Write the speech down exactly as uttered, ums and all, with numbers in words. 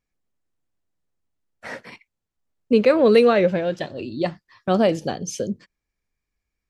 你跟我另外一个朋友讲的一样，然后他也是男生。